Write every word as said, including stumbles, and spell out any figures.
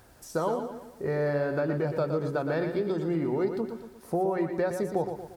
é, da Libertadores da América em dois mil e oito. Foi peça importante.